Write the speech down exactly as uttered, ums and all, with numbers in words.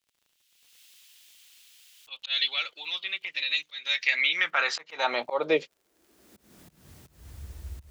Total, igual uno tiene que tener en cuenta que a mí me parece que la mejor